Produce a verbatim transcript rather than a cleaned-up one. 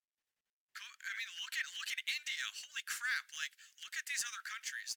I mean, look at look at India. Holy crap! Like, look at these other countries.